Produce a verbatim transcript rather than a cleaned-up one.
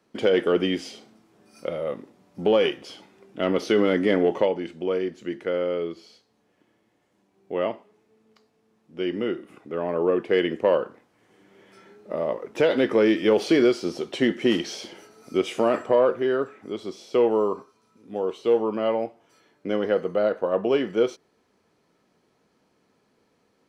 take are these uh, blades. I'm assuming, again, we'll call these blades because, well, they move. They're on a rotating part. Uh, technically, you'll see this is a two-piece. This front part here, this is silver, more silver metal, and then we have the back part. I believe this